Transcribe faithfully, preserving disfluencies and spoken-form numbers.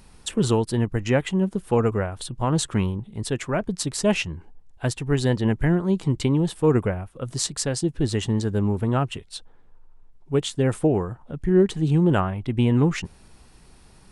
This results in a projection of the photographs upon a screen in such rapid succession as to present an apparently continuous photograph of the successive positions of the moving objects, which therefore appear to the human eye to be in motion.